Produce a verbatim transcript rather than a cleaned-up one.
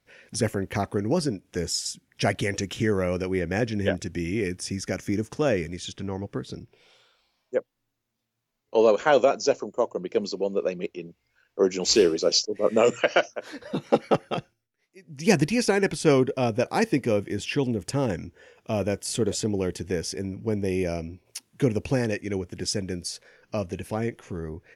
Zefram Cochrane wasn't this gigantic hero that we imagine him yeah. to be. It's he's got feet of clay, and he's just a normal person. Yep. Although how that Zefram Cochrane becomes the one that they meet in original series, I still don't know. Yeah, the D S nine episode uh, that I think of is Children of Time. Uh, that's sort of similar to this. And when they um, go to the planet, you know, with the descendants of the Defiant crew,